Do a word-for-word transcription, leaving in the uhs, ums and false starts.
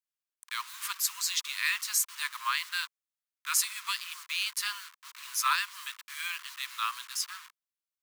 Er rufe zu sich die Ältesten der Gemeinde, dass sie über ihn beten und ihn salben mit Öl in dem Namen des Herrn.